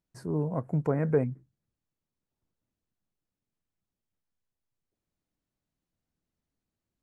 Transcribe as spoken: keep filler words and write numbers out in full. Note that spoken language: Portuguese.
Isso acompanha bem.